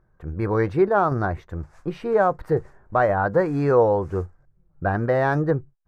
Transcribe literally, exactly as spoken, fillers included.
Bir boyacıyla anlaştım. İşi yaptı. Bayağı da iyi oldu. Ben beğendim.